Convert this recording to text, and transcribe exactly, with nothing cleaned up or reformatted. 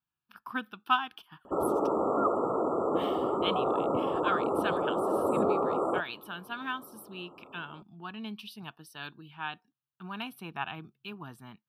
record the podcast. Anyway, all right, Summer House. This is going to be brief. All right, so in Summer House this week, um, what an interesting episode we had. And when I say that, I it wasn't